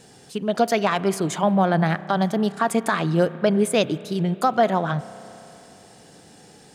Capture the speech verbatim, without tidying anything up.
คิดมันก็จะย้ายไปสู่ช่องมรณะตอนนั้นจะมีค่าใช้จ่ายเยอะเป็นพิเศษอีกทีนึงก็ไประวัง